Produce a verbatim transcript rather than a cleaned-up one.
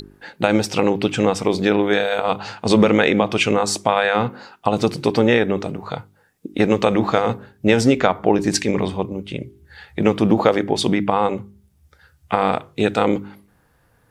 Dajme stranou to, čo nás rozdeľuje a, a zoberme iba to, čo nás spája, ale toto, toto nie je jednota ducha. Jednota ducha nevzniká politickým rozhodnutím. Jednotu ducha vypôsobí Pán. A je tam